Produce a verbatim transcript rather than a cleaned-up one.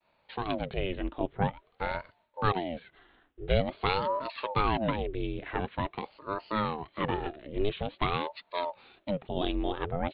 Free the peas and copra. Uh, release. Then say this may be health focus also at an initial stage in employing more apparatus